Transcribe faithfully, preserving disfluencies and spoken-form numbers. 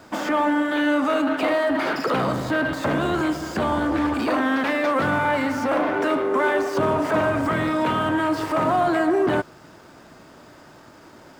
You'll never get closer to the sun. You may rise at the price of everyone else falling down.